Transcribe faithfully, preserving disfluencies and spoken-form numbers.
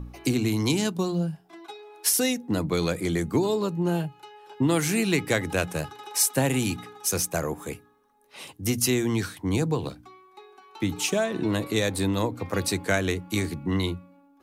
или не было, сытно было или голодно, но жили когда-то старик со старухой. Детей у них не было. Печально и одиноко протекали их дни.